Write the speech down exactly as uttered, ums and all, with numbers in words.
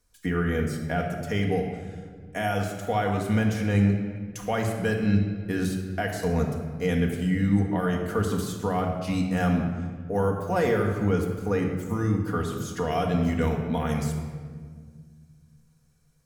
experience at the table. As Twy was mentioning, Twice Bitten is excellent, and if you are a Curse of Strahd G M or a player who has played through Curse of Strahd and you don't mind